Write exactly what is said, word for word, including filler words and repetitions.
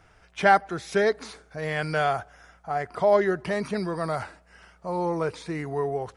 chapter six, and uh, I call your attention. We're going to, oh, let's see where we'll